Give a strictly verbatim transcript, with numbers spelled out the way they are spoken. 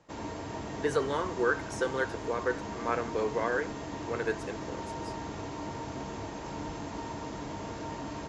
It is a long work similar to Flaubert's Madame Bovary, one of its influences.